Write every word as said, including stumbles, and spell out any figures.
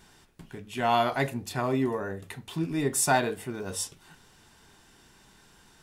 Good job. I can tell you are completely excited for this.